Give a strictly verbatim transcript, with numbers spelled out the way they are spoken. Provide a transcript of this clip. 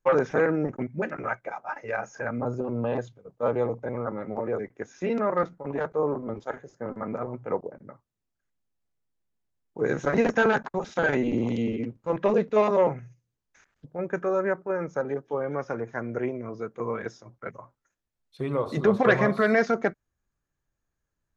puede ser, bueno, no acaba, ya será más de un mes, pero todavía lo tengo en la memoria de que sí no respondía a todos los mensajes que me mandaban, pero bueno. Pues ahí está la cosa y con todo y todo, supongo que todavía pueden salir poemas alejandrinos de todo eso, pero... Sí, los, ¿Y tú, los por temas... ejemplo, en eso que